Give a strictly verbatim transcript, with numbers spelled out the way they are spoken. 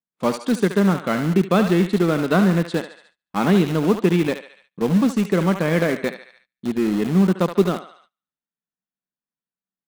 First செட்டை நான் கண்டிப்பா ஜெயிச்சிடுவேன்னு தான் நினைச்சேன். ஆனா என்னவோ தெரியல, ரொம்ப சீக்கிரமா டயர்ட் ஆயிட்டேன். இது என்னோட தப்பு தான்.